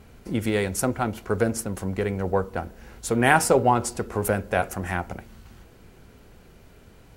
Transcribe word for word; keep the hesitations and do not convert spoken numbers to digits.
E V A and sometimes prevents them from getting their work done. So NASA wants to prevent that from happening.